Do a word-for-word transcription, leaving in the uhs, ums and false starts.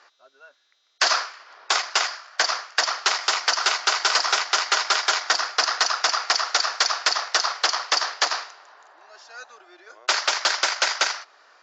Hadi lan. Bunun aşağıya doğru veriyor. Tamam.